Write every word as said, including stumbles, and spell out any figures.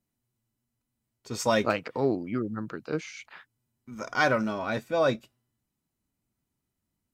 Just like... Like, oh, you remember this? I don't know. I feel like